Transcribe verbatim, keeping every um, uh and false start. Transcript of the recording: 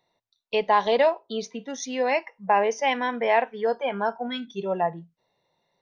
Eta gero, instituzioek babesa eman behar diote emakumeen kirolari.